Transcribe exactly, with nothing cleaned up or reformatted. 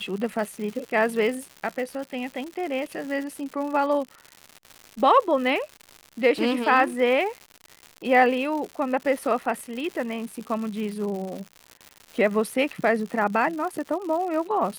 ajuda, facilita, porque às vezes a pessoa tem até interesse, às vezes assim, por um valor bobo, né? Deixa uhum. de fazer, e ali o, quando a pessoa facilita, né? Assim como diz o que é você que faz o trabalho, nossa, é tão bom, eu gosto.